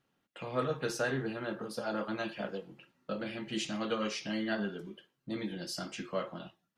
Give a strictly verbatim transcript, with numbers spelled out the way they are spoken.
تا حالا پسری بهم ابراز علاقه نکرده بود و بهم پیشنهاد آشنایی نداده بود. نمیدونستم چی کار کنم.